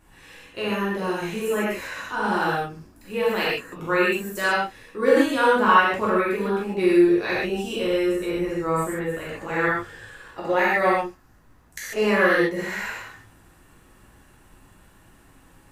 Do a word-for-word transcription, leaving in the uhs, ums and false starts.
And uh, he's like, um, he has like braids and stuff. Really young guy, Puerto Rican looking dude. I think he is, and his girlfriend is like a black, a black girl. And